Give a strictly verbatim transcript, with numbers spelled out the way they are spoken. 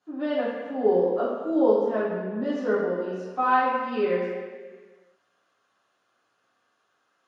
been a fool, a fool to have been miserable these five years.